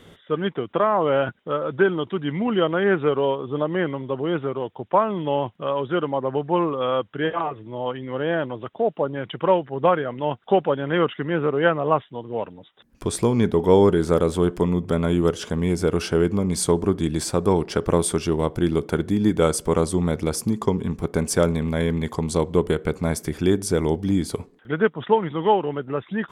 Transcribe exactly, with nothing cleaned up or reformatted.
strnitev trave, delno tudi mulja na jezero z namenom, da bo jezero kopalno oziroma da bo bolj prijazno in urejeno za kopanje, čeprav poudarjam, no, kopanje na Ivarškem jezeru je na lastno odgovornost. Poslovni dogovori za razvoj ponudbe na Ivarškem jezeru še vedno niso obrodili sadov, čeprav so že v aprilu trdili, da je sporazum med lastnikom in potencialnim najemnikom za obdobje petnajstih let zelo blizu. Glede poslovnih dogovorov med lastnikom